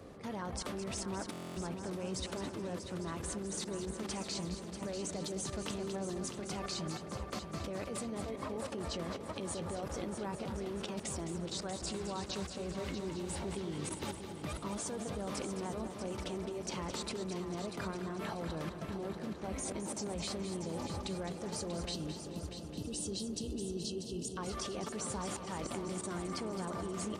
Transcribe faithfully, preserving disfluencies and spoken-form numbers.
Cutouts for your smartphone, like the raised front lip for maximum screen protection, raised edges for camera lens protection. There is another cool feature, is a built-in bracket ring kickstand which lets you watch your favorite movies with ease. Also, the built-in metal plate can be attached to a magnetic car mount holder. No complex installation needed, direct absorption. Precision Technologies use I T at precise cut and designed to allow easy